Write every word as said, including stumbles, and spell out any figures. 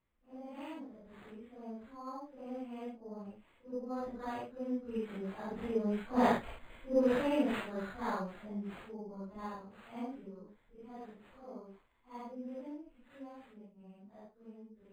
Who was like green creatures until he slept. He was famous for his house and the school of battles, and who, because of his clothes, had been given the preceding name of Green